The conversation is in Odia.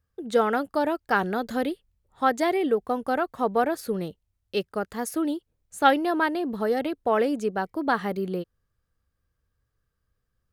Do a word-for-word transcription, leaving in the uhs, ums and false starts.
ଜଣଙ୍କର କାନ ଧରି, ହଜାରେ ଲୋକଙ୍କର ଖବର ଶୁଣେ, ଏ କଥା ଶୁଣି, ସୈନ୍ୟମାନେ ଭୟରେ ପଳେଇ ଯିବାକୁ ବାହାରିଲେ ।